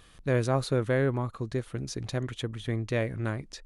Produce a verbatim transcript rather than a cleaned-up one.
There is also a very remarkable difference in temperature between day and night.